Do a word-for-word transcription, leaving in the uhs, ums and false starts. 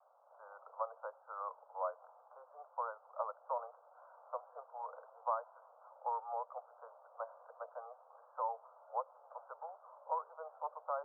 the manufacturer like casing for electronics, some simple devices, or more complicated me mechanisms to show what's possible, or even prototypes